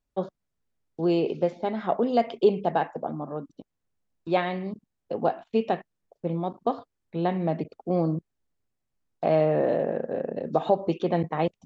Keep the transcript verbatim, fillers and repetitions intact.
وبس انا هقول لك امتى بقى بتبقى المرات دي. يعني وقفتك في المطبخ لما بتكون آه، بحب كده انت عايز